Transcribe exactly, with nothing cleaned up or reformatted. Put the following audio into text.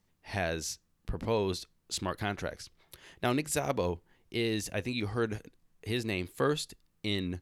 has proposed smart contracts. Now, Nick Szabo is, I think you heard his name first in